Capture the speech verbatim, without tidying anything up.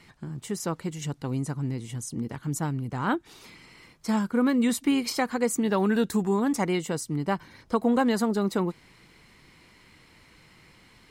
출석해 주셨다고 인사 건네주셨습니다. 감사합니다. 자, 그러면 뉴스픽 시작하겠습니다. 오늘도 두 분 자리해 주셨습니다. 더 공감 여성정치연구